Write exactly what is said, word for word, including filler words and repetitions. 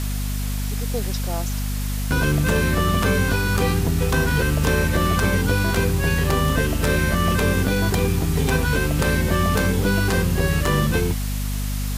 Keep your fingers crossed.